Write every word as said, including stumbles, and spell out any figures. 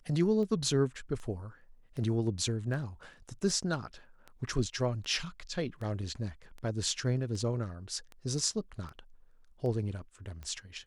And you will have observed before, and you will observe now, that this knot, which was drawn chock-tight round his neck by the strain of his own arms, is a slip knot, holding it up for demonstration.